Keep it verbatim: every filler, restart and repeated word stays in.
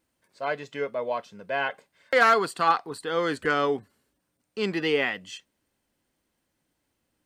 So I just do it by watching the back. The way I was taught was to always go into the edge.